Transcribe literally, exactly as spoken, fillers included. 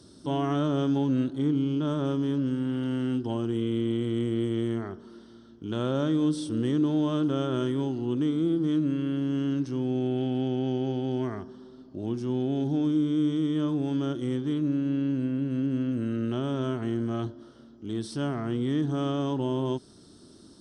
طعام إلا من ضريع لا يسمن ولا يغني من جوع وجوه يومئذ ناعمة لسعيها راضية